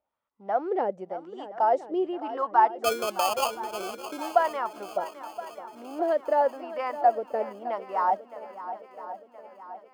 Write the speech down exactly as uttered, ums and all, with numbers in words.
ನಮ್ ರಾಜ್ಯದಲ್ಲಿ ಕಾಶ್ಮೀರಿ ವಿಲ್ಲೋ ಬ್ಯಾಟ್ಗಳನ್ನ ಮಾಡೋದು ತುಂಬಾನೇ ಅಪರೂಪ. ನಿಮ್ಮ ಹತ್ರ ಅದು ಇದೆ ಅಂತ ಗೊತ್ತಾ? ನೀ ನಂಗೆ